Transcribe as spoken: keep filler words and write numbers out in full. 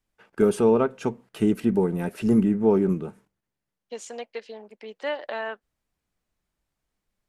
Görsel olarak çok keyifli bir oyun, yani film gibi bir oyundu. Kesinlikle film gibiydi. Ee,